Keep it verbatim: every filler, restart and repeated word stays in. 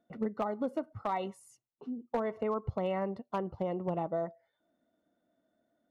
regardless of price or if they were planned, unplanned, whatever,